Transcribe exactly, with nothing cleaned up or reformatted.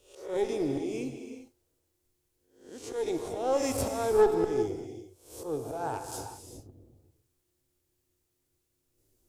trading me? You're trading quality time with me for that.